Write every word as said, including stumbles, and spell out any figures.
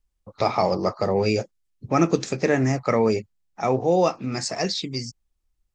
مصلحة ولا كروية؟ وأنا كنت فاكرها إن هي كروية. أو هو ما سألش